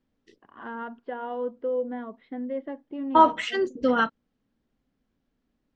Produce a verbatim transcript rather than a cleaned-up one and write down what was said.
आप चाहो तो मैं ऑप्शन दे सकती हूँ, नहीं तो ऑप्शंस फिर। दो आप।